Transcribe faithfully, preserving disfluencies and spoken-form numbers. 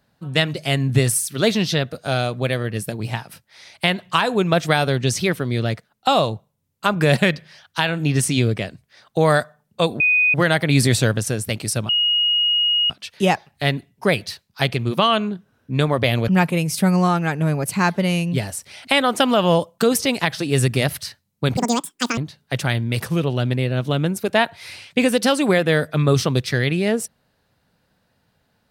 them to end this relationship, uh, whatever it is that we have. And I would much rather just hear from you like, oh, I'm good. I don't need to see you again. Or, oh, we're not going to use your services. Thank you so much. Yeah. And great. I can move on. No more bandwidth. I'm not getting strung along, not knowing what's happening. Yes. And on some level, ghosting actually is a gift. When people do it, I find. I try and make a little lemonade out of lemons with that because it tells you where their emotional maturity is.